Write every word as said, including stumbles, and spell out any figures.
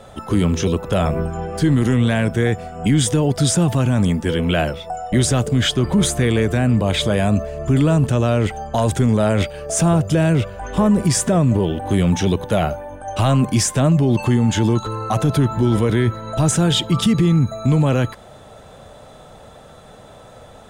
Kuyumculuktan tüm ürünlerde yüzde otuza varan indirimler. yüz altmış dokuz TL'den başlayan pırlantalar, altınlar, saatler Han İstanbul Kuyumculuk'ta. Han İstanbul Kuyumculuk, Atatürk Bulvarı, Pasaj iki bin numara